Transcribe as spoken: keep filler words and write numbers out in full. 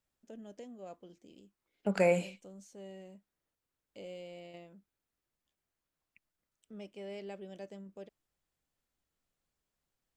entonces no tengo Apple T V. Ok. Entonces eh, me quedé en la primera temporada